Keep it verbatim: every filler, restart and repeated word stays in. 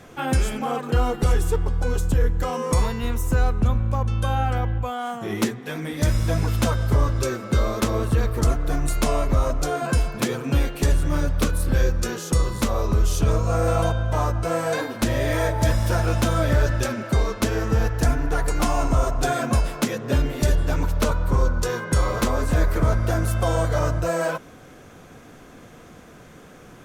Не напрягайся по пустякам, бо мені все одно по барабану. Їдем, їдем в такоди, в дорозі крутим спогади. Двірники зми тут сліди, що залишили опади. Віє вітер дує дим, куди летим так молодим. Їдем, їдем хто куди, в дорозі крутим спогади.